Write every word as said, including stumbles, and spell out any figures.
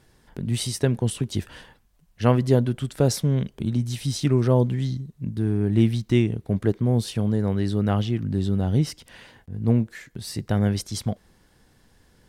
du système constructif. J'ai envie de dire, de toute façon, il est difficile aujourd'hui de l'éviter complètement si on est dans des zones argiles ou des zones à risque. Donc, c'est un investissement.